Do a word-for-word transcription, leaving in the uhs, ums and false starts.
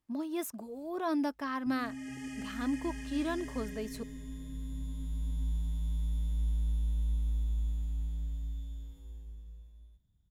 म यस घोर अन्धकारमा घामको किरण खोज्दैछु।